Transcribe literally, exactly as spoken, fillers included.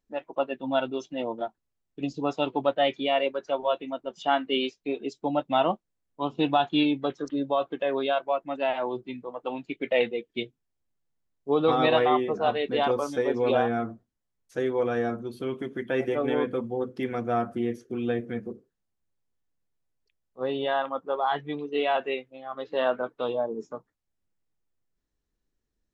मेरे को पता है तुम्हारा दोस्त नहीं होगा। प्रिंसिपल सर को बताया कि यार ये बच्चा बहुत ही मतलब शांत है, इसके इसको मत मारो। और फिर बाकी बच्चों की बहुत पिटाई हुई यार, बहुत मजा आया उस दिन तो, मतलब उनकी पिटाई देख के। वो लोग हाँ मेरा नाम भाई, फंसा रहे थे आपने यार, तो पर मैं सही बच बोला गया। यार। सही बोला यार, दूसरों की पिटाई मतलब देखने वो, में तो बहुत ही मजा आती है स्कूल लाइफ में तो। वही यार, मतलब आज भी मुझे याद है, मैं हमेशा याद रखता हूँ यार ये सब।